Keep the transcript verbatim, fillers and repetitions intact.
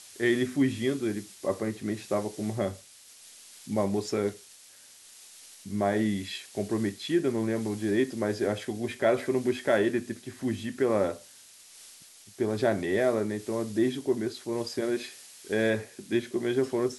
Ele fugindo, ele aparentemente estava com uma, uma moça mais comprometida, não lembro direito, mas eu acho que alguns caras foram buscar ele, ele teve que fugir pela, pela janela, né? Então desde o começo foram cenas, é, desde o começo já foram